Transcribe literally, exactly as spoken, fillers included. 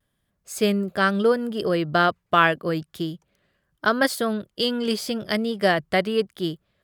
ꯁꯤꯟ ꯀꯥꯡꯂꯣꯟꯒꯤ ꯑꯣꯏꯕ ꯄꯥꯔꯛ ꯑꯣꯏꯈꯤ ꯑꯃꯁꯨꯡ ꯏꯪ ꯂꯤꯁꯤꯡ ꯑꯅꯤꯒ ꯇꯔꯦꯠꯀꯤ